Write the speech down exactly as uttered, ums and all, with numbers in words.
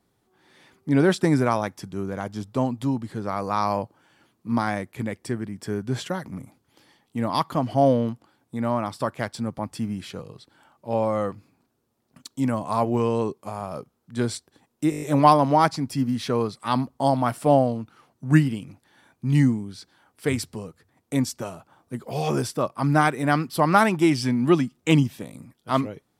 You know, there's things that I like to do that I just don't do because I allow my connectivity to distract me. You know, I'll come home, you know, and I'll start catching up on T V shows, or, you know, I will uh, just, and while I'm watching T V shows, I'm on my phone reading news, Facebook, Insta, like all this stuff. I'm not, and I'm, so I'm not engaged in really anything. That's I'm, right.